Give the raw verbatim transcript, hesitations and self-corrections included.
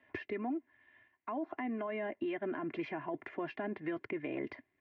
Abstimmung. Auch ein neuer ehrenamtlicher Hauptvorstand wird gewählt.